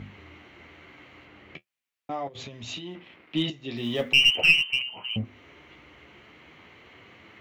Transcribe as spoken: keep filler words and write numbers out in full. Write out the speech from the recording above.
Хаус эм си пиздили, я